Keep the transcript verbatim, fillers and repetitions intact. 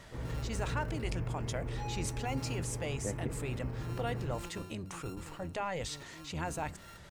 She's a happy little punter, she's plenty of space and freedom, but I'd love to improve her diet. She has access